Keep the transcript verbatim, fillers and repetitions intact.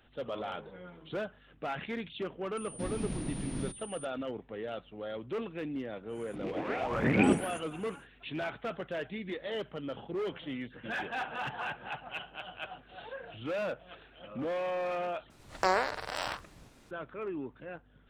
څه بلا ده ښه په اخر کې چې خوړل خوړل مو دې لسمه دانه ور په یاد وای او دل غنی هغه ویل وای هغه زموږ شناخته پټاټي دی ای په نخرو کې یوسي زه نو دا کړی وکړه